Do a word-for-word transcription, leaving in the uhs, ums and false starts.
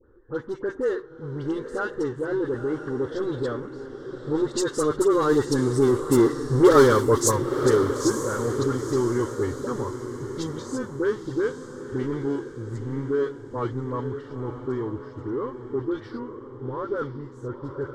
Hakikate bilimsel tezlerle de belki ulaşamayacağımız, bunun içine sanatı da dahil etmemiz gerektiği bir ayağa basan teorisi. Yani ortada bir teori yok belki ama ikincisi belki de benim bu zihnimde aydınlanmış noktayı oluşturuyor. O da şu, madem biz hakikate